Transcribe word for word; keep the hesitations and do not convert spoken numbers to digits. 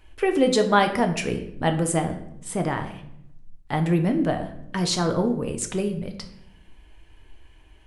"Privilege of my country, mademoiselle," said I. "And remember, I shall always claim it."